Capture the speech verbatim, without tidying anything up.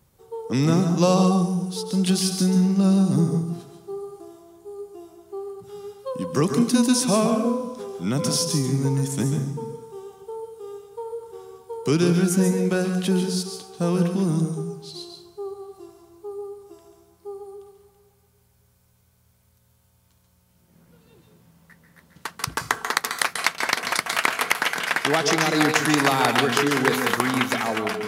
I'm not lost, I'm just in love. You broke into this heart, not to steal anything. Put everything back just how it was. You're watching Out of Your Tree Live. We're here with Breathe Our